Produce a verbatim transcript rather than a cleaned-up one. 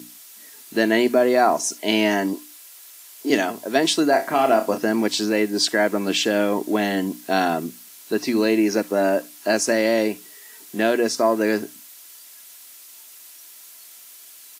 than anybody else. And, you know, eventually that caught up with him, which is they described on the show when um, the two ladies at the S A A noticed all the